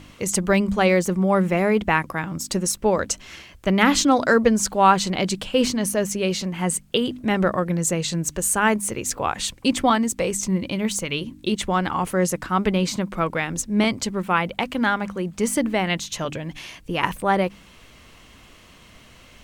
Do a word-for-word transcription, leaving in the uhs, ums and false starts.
is to bring players of more varied backgrounds to the sport. The National Urban Squash and Education Association has eight member organizations besides City Squash. Each one is based in an inner city. Each one offers a combination of programs meant to provide economically disadvantaged children the athletic